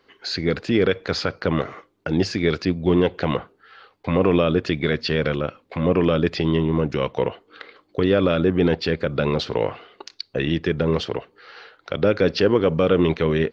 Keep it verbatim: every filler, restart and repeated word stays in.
sigarti yɛrɛ kasa kama ani sigarti gonya kama kuma dɔ la ale tɛ gɛrɛ cɛ yɛrɛ la kuma dɔ la ale tɛ ɲɛ ɲuman jɔ a kɔrɔ ko yala ale bɛna cɛ ka danga sɔrɔ wa ayi tɛ danga sɔrɔ ka da ka cɛ bɛ ka baara min kɛ o ye